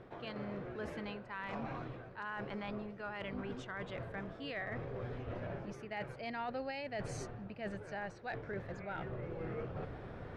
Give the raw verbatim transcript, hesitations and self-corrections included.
in listening time, um, and then you go ahead and recharge it from here. You see that's in all the way. That's because it's uh, sweat proof as well.